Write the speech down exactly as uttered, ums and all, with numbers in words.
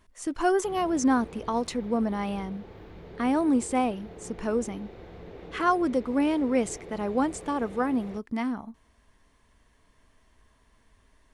Supposing I was not the altered woman I am, I only say, supposing, how would the grand risk that I once thought of running look now?